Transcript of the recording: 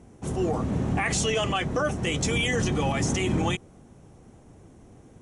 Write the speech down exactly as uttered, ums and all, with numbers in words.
Four. Actually, on my birthday two years ago, I stayed in Wayne.